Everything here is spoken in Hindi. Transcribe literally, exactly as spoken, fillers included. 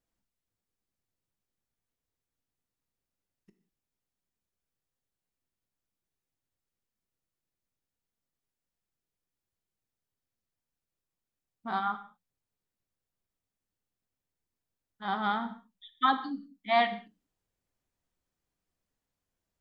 हाँ हाँ हाँ हाँ तू ऐड।